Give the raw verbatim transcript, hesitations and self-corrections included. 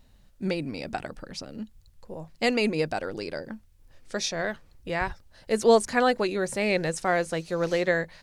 made me a better person. Cool. And made me a better leader. For sure. Yeah. It's well, it's kind of like what you were saying as far as like your relator,